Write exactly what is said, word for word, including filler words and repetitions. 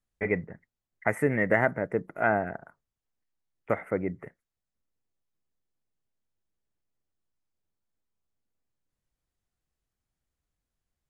جدا. حاسس ان دهب هتبقى تحفة جدا.